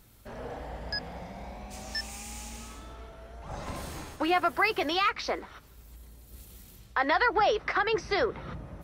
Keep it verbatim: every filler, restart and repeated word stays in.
We have a break in the action. Another wave coming soon.